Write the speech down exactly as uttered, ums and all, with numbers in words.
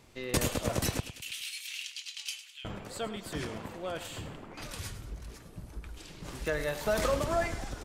Yeah. seventy-two, flesh. You gotta get a sniper on the right!